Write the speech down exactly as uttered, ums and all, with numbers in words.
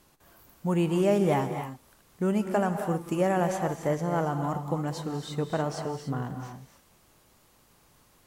Moriria aïllat. L'únic que l'enfortia era la certesa de la mort com la solució per als seus mals.